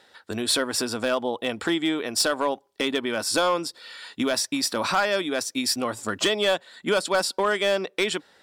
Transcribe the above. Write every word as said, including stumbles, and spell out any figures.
The new service is available in preview in several A W S zones: U S East Ohio, U S East North Virginia, U S West Oregon, Asia